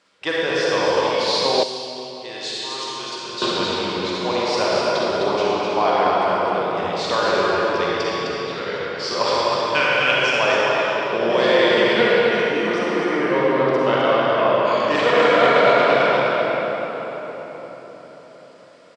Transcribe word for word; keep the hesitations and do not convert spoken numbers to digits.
Get this though, he sold his first business when he was twenty-seven to a Fortune five hundred company, and he started it with eighteen teams, right? So it's like way. He was the leader of the to my dot com.